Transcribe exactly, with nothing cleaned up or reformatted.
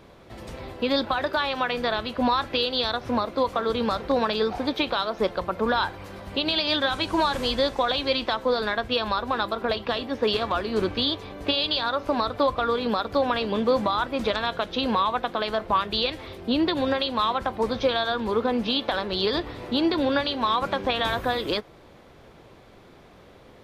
இதில் படுகாயமடைந்த ரவிக்குமார் தேனி அரசு மருத்துவக் கல்லூரி மருத்துவமனையில் சிகிச்சைக்காக சேர்க்கப்பட்டுள்ளார். இந்நிலையில் ரவிக்குமார் மீது கொலைவெறி தாக்குதல் நடத்திய மர்ம நபர்களை கைது செய்ய வலியுறுத்தி தேனி அரசு மருத்துவக் கல்லூரி மருத்துவமனை முன்பு பாரதிய ஜனதா கட்சி மாவட்ட தலைவர் பாண்டியன், இந்து முன்னணி மாவட்ட பொதுச் செயலாளர் முருகன்ஜி தலைமையில் இந்து முன்னணி மாவட்ட செயலாளர்கள் எஸ்